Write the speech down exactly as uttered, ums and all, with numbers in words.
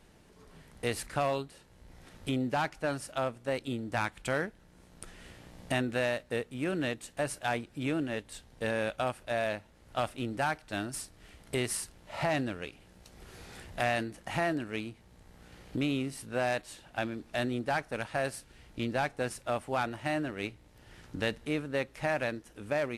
is called inductance of the inductor, and the uh, unit, S I unit uh, of, uh, of inductance is Henry. And Henry means that I mean, an inductor has inductance of one Henry, that if the current varies